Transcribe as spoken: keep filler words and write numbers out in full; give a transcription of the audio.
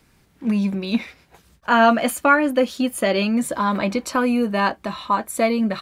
leave me. Um, as far as the heat settings, um, I did tell you that the hot setting, the